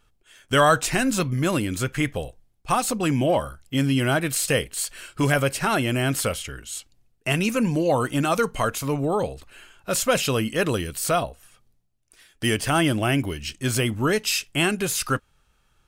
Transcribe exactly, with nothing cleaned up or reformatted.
There are tens of millions of people, possibly more, in the United States who have Italian ancestors, and even more in other parts of the world, especially Italy itself. The Italian language is a rich and descriptive